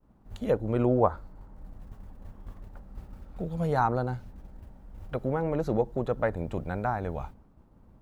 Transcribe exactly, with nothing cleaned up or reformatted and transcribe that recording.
เหี้ยกูไม่รู้อ่ะกูก็พยายามแล้วนะแต่กูแม่งไม่รู้สึกว่ากูจะไปถึงจุดนั้นได้เลยว่ะ